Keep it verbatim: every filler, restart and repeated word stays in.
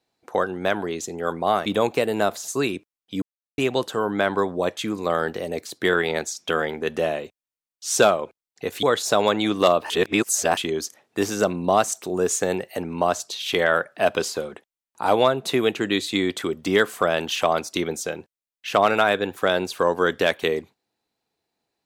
important memories in your mind. If you don't get enough sleep, you won't be able to remember what you learned and experienced during the day. So, if you or someone you love has issues, this is a must listen and must share episode. I want to introduce you to a dear friend, Sean Stevenson. Sean and I have been friends for over a decade.